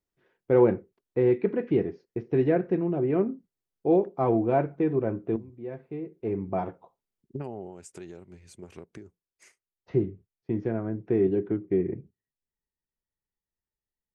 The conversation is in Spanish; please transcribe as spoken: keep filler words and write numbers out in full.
Pero bueno, eh, ¿qué prefieres? ¿Estrellarte en un avión o ahogarte durante un viaje en barco? No, estrellarme es más rápido. Sí, sinceramente yo creo que